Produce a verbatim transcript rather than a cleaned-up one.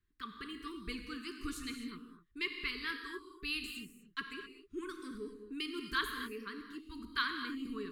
Company ਤੋਂ ਬਿਲਕੁਲ ਵੀ ਖੁਸ਼ ਨਹੀਂ ਹਾਂ। ਮੈਂ ਪਹਿਲਾਂ ਤੋਂ ਪੇਡ ਸੀ ਅਤੇ ਹੁਣ ਉਹ ਮੈਨੂੰ ਦੱਸ ਰਹੇ ਹਨ ਕਿ ਭੁਗਤਾਨ ਨਹੀਂ ਹੋਇਆ।